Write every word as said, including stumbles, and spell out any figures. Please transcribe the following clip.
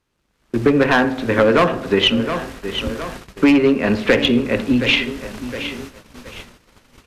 We bring the hands to the horizontal position, breathing and stretching at each